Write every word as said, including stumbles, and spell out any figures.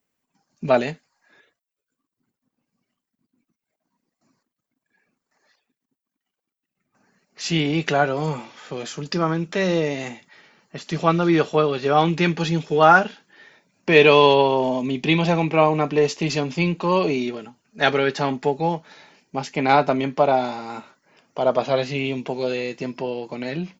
Vale. Sí, claro. Pues últimamente estoy jugando a videojuegos. Llevaba un tiempo sin jugar, pero mi primo se ha comprado una PlayStation cinco y bueno, he aprovechado un poco, más que nada también para, para pasar así un poco de tiempo con él.